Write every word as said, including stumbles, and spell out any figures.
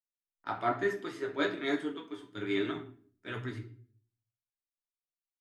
Aparte, pues, si se puede terminar el sueldo, pues, súper bien, ¿no? Pero princip